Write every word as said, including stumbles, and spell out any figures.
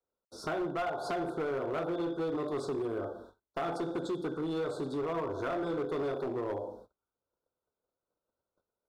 Cinq, cinq fleurs, la vérité de notre Seigneur. Tant cette petite prière se dira, jamais le tonnerre tombera.